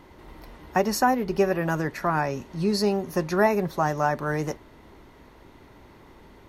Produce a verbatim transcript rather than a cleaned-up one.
I decided to give it another try, using the Dragonfly library that